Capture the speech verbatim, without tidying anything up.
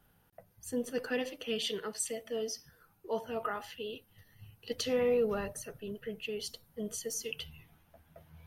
Since the codification of Setho's orthography, literary works have been produced in Sesotho.